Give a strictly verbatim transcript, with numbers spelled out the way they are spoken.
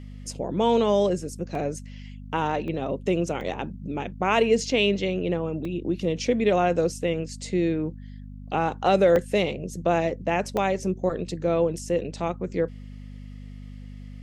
it's hormonal? Is this because, uh, you know, things aren't, uh, my body is changing, you know, and we, we can attribute a lot of those things to uh, other things. But that's why it's important to go and sit and talk with your